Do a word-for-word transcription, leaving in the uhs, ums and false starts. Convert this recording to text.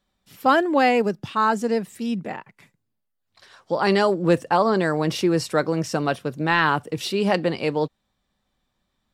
Fun way with positive feedback. Well, I know with Eleanor, when she was struggling so much with math, if she had been able